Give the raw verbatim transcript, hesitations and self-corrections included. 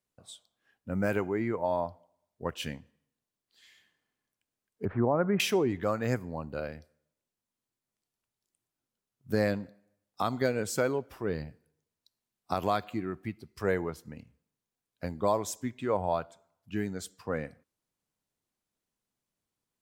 no matter where you are watching. If you want to be sure you're going to heaven one day, then I'm going to say a little prayer. I'd like you to repeat the prayer with me, and God will speak to your heart during this prayer.